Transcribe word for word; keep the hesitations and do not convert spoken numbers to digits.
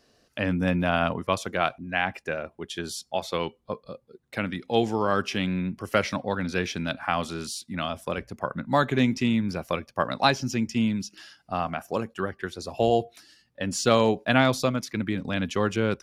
And then uh, we've also got NACDA, which is also a, a, kind of the overarching professional organization that houses, you know, athletic department marketing teams, athletic department licensing teams, um, athletic directors as a whole. And so N I L Summit's going to be in Atlanta, Georgia, at the